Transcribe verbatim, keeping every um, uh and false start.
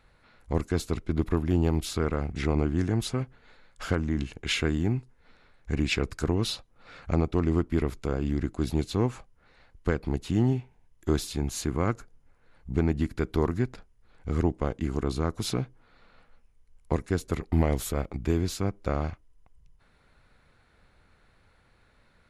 Оркестр під управлінням сера Джона Вільямса, Халіль Шаїн, Річард Крос, Анатолій Вапіров та Юрій Кузнєцов, Пет Метіні, Остін Сівак, Бенедікте Торгет, група Ігора Закуса, оркестр Майлса Девіса та